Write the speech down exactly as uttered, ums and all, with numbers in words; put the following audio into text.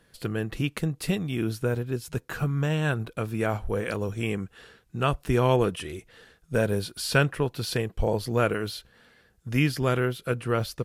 Testament, he continues that it is the command of Yahweh Elohim, not theology, that is central to Saint Paul's letters. These letters address the